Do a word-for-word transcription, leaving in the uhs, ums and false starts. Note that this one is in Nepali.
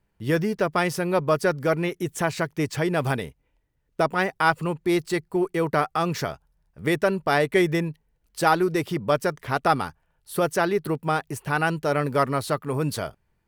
यदि तपाईँसँग बचत गर्ने इच्छाशक्ति छैन भने, तपाईँ आफ्नो पेचेकको एउटा अंश वेतन पाएकै दिन चालुदेखि बचत खातामा स्वचालित रूपमा स्थानान्तरण गर्न सक्नुहुन्छ।